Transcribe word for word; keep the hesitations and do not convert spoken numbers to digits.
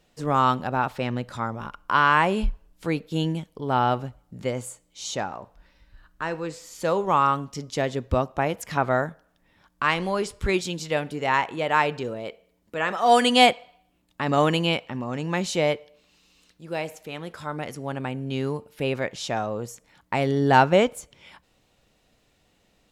wrong about family karma. I freaking love this show. I was so wrong to judge a book by its cover. I'm always preaching to don't do that, yet I do it. But I'm owning it. I'm owning it. I'm owning my shit. You guys, Family Karma is one of my new favorite shows. I love it.